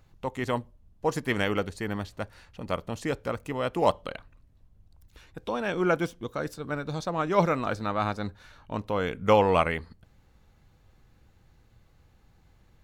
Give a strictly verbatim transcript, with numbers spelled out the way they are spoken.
Toki se on positiivinen yllätys siinä mielessä, että se on tarttunut sijoittajalle kivoja tuottoja. Ja toinen yllätys, joka itse asiassa menee tuohon samaan johdannaisena vähän sen, on toi dollari.